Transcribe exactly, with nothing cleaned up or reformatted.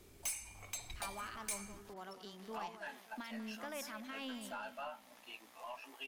ภาวะอารมณ์ของตัวเราเองด้วยมันก็เลยทำให้